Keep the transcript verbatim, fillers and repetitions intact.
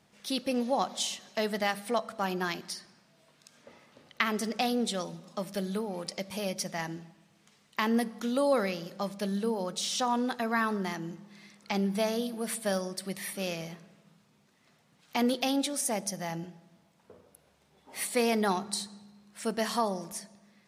keeping watch over their flock by night. And an angel of the Lord appeared to them, and the glory of the Lord shone around them, and they were filled with fear. And the angel said to them, "Fear not, for behold,